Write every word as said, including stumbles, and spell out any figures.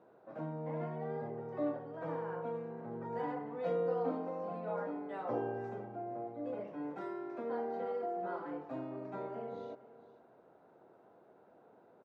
And a laugh that wrinkles your nose. It touches my foolish